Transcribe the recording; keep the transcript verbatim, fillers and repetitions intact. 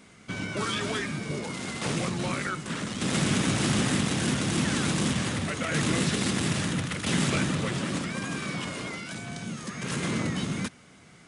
What are you waiting for? A one-liner? A diagnosis? A two-lead poison.